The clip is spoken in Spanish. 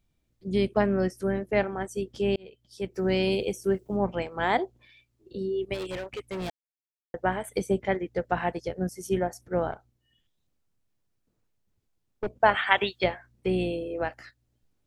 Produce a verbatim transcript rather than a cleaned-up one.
Yo cuando estuve enferma, así que, que tuve, estuve como re mal y me dijeron que tenía bajas ese caldito de pajarilla. No sé si lo has probado. De pajarilla de vaca.